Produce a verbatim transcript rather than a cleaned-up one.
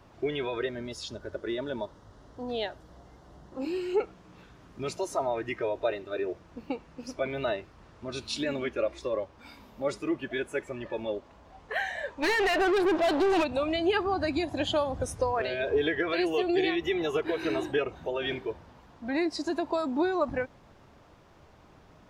Куни во время месячных это приемлемо? Нет. Ну что самого дикого парень творил? Вспоминай. Может, член вытер об штору? Может, руки перед сексом не помыл? Блин, это нужно подумать, но у меня не было таких трешовых историй. Или говорил, вот, меня... переведи мне за кофе на Сбер половинку. Блин, что-то такое было прям.